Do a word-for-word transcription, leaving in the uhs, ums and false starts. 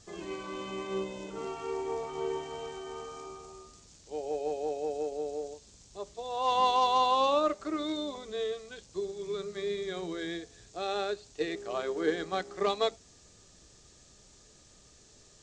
Oh, a far crooning is pulling me away, as take I away my crummock